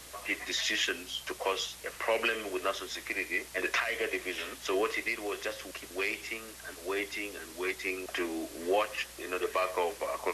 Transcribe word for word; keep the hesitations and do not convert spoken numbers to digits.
did decisions to cause a problem with national security and the Tiger Division. So what he did was just to keep waiting and waiting and waiting to watch, you know, the back of uh,